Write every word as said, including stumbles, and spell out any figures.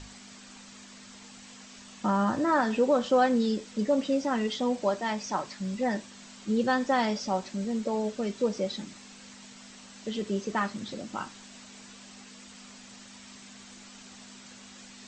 啊，那如果说你你更偏向于生活在小城镇，你一般在小城镇都会做些什么？就是比起大城市的话。